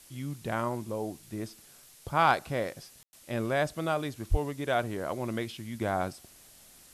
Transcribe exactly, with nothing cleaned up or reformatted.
you download this podcast. And last but not least, before we get out of here, I want to make sure you guys